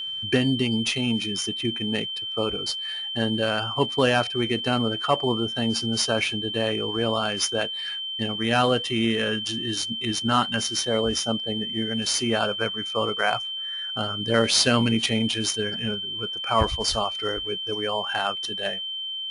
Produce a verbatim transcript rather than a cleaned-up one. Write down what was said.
bending changes that you can make to photos. And uh, hopefully after we get done with a couple of the things in the session today, you'll realize that you know, reality is, is, is not necessarily something that you're going to see out of every photograph. Um, there are so many changes that are, you know, with the powerful software with, that we all have today.